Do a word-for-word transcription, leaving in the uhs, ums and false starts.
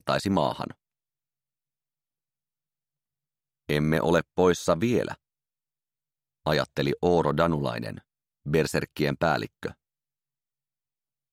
taisi maahan. Emme ole poissa vielä, ajatteli Ooro Danulainen, berserkkien päällikkö.